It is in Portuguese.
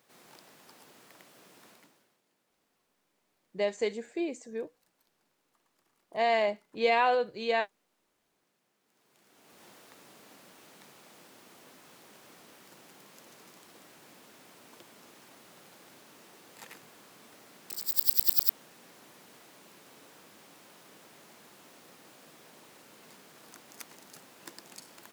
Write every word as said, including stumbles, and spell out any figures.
Deve ser difícil, viu? É, e a, e a